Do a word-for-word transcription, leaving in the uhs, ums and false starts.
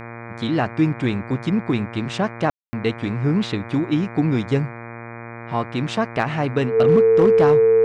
chỉ là tuyên truyền của chính quyền kiểm soát Cao Bằng để chuyển hướng sự chú ý của người dân. Họ kiểm soát cả hai bên ở mức tối cao.